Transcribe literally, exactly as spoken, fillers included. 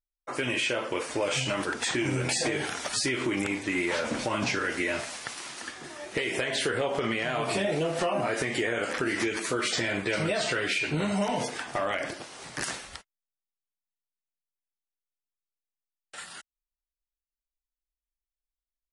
finish up with flush number two and see if, see if we need the uh, plunger again. Hey, thanks for helping me out. Okay, no problem. I think you had a pretty good first-hand demonstration. Yep. Mm-hmm. All right.